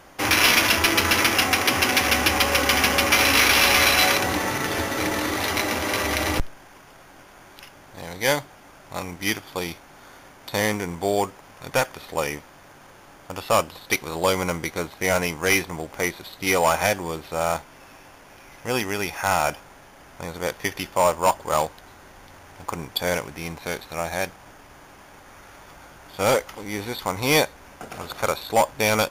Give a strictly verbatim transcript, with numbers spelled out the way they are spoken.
There we go. One beautifully turned and bored adapter sleeve. I decided to stick with aluminum because the only reasonable piece of steel I had was uh, really really hard. I think it was about fifty-five Rockwell. I couldn't turn it with the inserts that I had. So we'll use this one here. I'll just cut a slot down it